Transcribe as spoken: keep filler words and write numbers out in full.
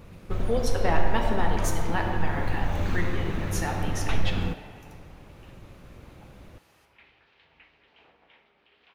Reports about mathematics in Latin America, the Caribbean and Southeast Asia.